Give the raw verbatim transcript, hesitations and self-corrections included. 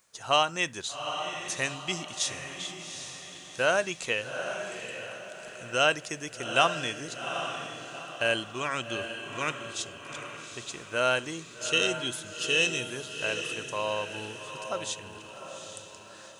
Ha nedir? Tenbih için. Zalike, zalike'deki lam nedir? El-bu'du, bu'd için. Peki, zalike diyorsun. Ke nedir? El-hitabu, hitap içindir.